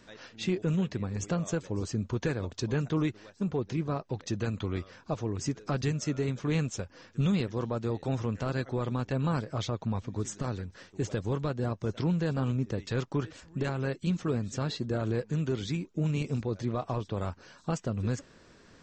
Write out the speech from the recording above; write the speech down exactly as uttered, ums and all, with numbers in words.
și, în ultima instanță, folosind puterea Occidentului împotriva Occidentului, a folosit agenții de influență. Nu e vorba de o confruntare cu armate mari, așa cum a făcut Stalin. Este vorba de a pătrunde în anumite cercuri, de a le influența și de a le îndârji unii împotriva altora. Asta numesc